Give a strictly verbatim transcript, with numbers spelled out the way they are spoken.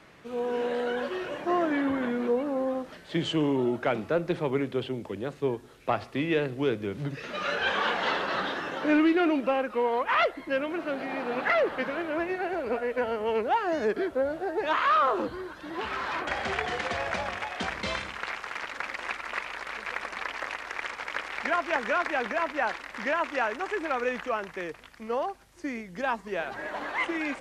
Si su cantante favorito es un coñazo, pastillas, bueno. El vino en un barco. ¡Ay! De nombre sanguíneo. ¡Ay! Gracias, gracias, gracias, gracias. No sé si lo habré dicho antes, ¿no? Sí, gracias. Sí,